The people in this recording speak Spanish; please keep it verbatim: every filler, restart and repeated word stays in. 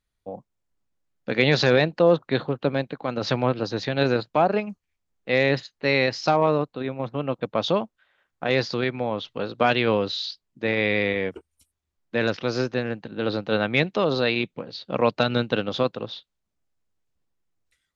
pequeños eventos que justamente cuando hacemos las sesiones de sparring, este sábado tuvimos uno que pasó, ahí estuvimos pues varios de, de las clases de, de los entrenamientos, ahí pues rotando entre nosotros.